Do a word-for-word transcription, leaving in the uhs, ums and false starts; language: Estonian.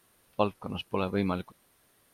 Valdkonnas pole võimalikud